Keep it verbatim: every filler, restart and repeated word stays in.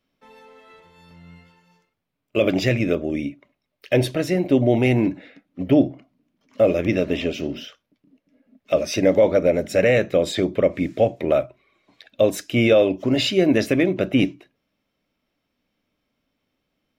L'Evangeli d'avui ens presenta un moment dur en la vida de Jesús. A la sinagoga de Natzaret, al seu propi poble, els qui el coneixien des de ben petit,